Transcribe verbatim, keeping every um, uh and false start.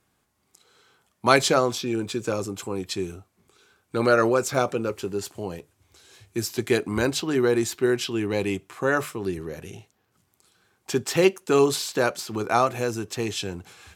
My challenge to you in two thousand twenty-two, no matter what's happened up to this point, is to get mentally ready, spiritually ready, prayerfully ready, to take those steps without hesitation,